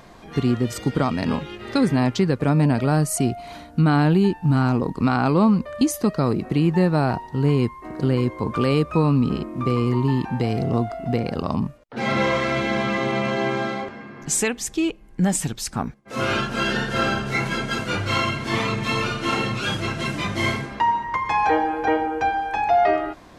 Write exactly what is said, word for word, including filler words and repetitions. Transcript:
pridevsku promenu. To znači da promjena glasi mali, malog, malom, isto kao i prideva lep, lepog, lepom i beli, belog, belom. Srpski na srpskom.